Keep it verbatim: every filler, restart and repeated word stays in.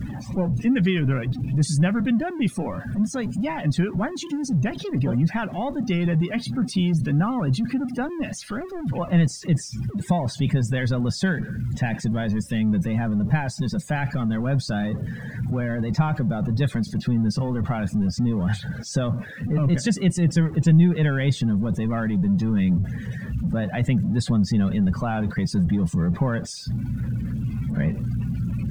Well, in the video, they're like, this has never been done before. And it's like, yeah, Intuit, why didn't you do this a decade ago? You've had all the data, the expertise, the knowledge. You could have done this forever. Well, and it's it's false because there's a Lacerte tax advisor thing that they have in the past. There's a F A Q on their website where they talk about the difference between this older product and this new one. So it, okay. it's just it's it's a it's a new iteration of what they've already been doing. But I think this one's, you know, in the cloud. It creates those beautiful reports, right?